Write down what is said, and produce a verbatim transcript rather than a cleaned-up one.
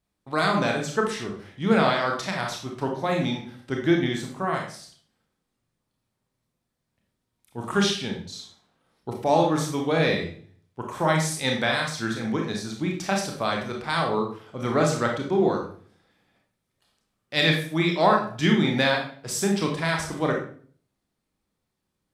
around that in Scripture. You and I are tasked with proclaiming the good news of Christ. We're Christians. We're followers of the way. We're Christ's ambassadors and witnesses. We testify to the power of the resurrected Lord. And if we aren't doing that essential task of what a